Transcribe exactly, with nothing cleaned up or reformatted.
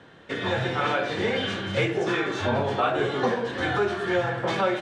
다같이 에이즈 많이 이끌어주시면 감사하겠습니다.